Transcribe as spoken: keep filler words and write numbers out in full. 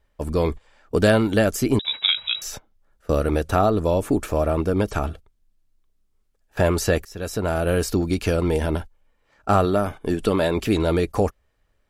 avgång och den lät sig inte för metall var fortfarande metall. Fem, sex resenärer stod i kön med henne. Alla utom en kvinna med kort